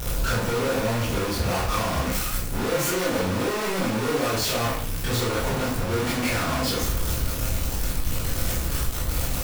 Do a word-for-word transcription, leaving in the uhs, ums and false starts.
cabela angels dot com. We're feeling a really and real shop because of the equipment we can count on.